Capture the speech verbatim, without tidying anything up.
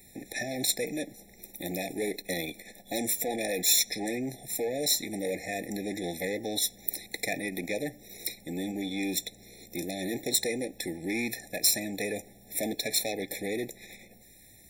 pound statement, and that wrote a unformatted string for us, even though it had individual variables concatenated together. And then we used the line input statement to read that same data from the text file we created